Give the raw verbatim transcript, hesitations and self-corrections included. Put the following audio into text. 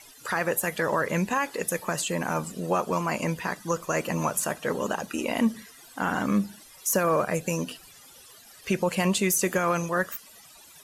private sector or impact. It's a question of what will my impact look like and what sector will that be in. Um, so I think people can choose to go and work